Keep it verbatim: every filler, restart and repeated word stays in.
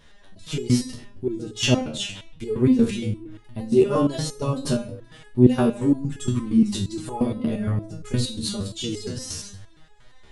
Christ with the church be rid of you, and the honest daughter will have room to breathe the divine air of the presence of Jesus.